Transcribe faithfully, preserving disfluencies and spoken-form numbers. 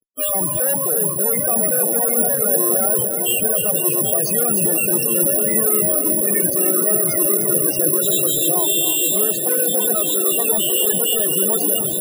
tampoco hoy tampoco hay una claridad de la participación del presidente en el cerebro de los desarrollos del Estado. No es por eso que la pelota tampoco es lo que decimos